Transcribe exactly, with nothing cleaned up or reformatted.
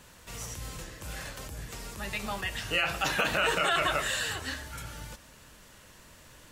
My big moment. Yeah.